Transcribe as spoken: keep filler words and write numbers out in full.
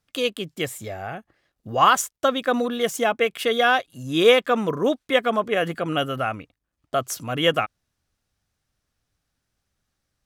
Cake इत्यस्य वास्तविकमूल्यस्य अपेक्षया एकं रूप्यकमपि अधिकं न ददामि, तत् स्मर्यताम्।